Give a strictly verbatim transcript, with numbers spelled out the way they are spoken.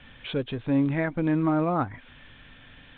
such a thing happen in my life.